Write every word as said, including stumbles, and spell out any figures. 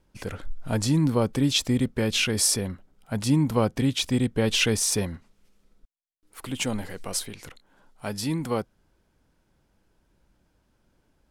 один, два, три, четыре, пять, шесть, семь. один, два, три, четыре, пять, шесть, семь. Включенный хай-пас фильтр. один, два,